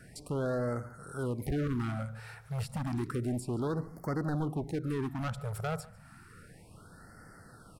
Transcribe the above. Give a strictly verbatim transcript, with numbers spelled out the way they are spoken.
că împreună miștirile credinței lor, cu atât mai mult cu chip ne recunoaștem, frați,